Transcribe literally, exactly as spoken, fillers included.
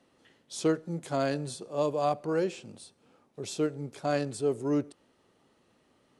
certain kinds of operations or certain kinds of routine.